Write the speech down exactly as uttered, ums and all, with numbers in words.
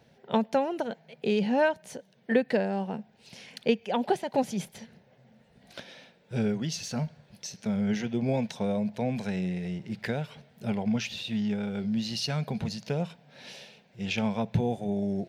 entendre et heurt le cœur. Et en quoi ça consiste ? euh, Oui, c'est ça. C'est un jeu de mots entre entendre et, et cœur. Alors moi, je suis euh, musicien, compositeur, et j'ai un rapport au,